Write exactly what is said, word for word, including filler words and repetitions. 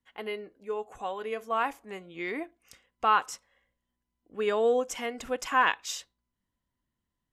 and in your quality of life and in you, but we all tend to attach.